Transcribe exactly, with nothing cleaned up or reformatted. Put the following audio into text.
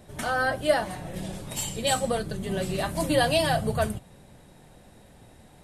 Uh, iya, ini aku baru terjun lagi. Aku bilangnya bukan